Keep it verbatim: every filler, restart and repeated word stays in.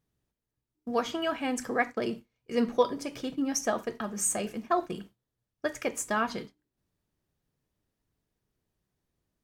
Washing your hands correctly is important to keeping yourself and others safe and healthy. Let's get started.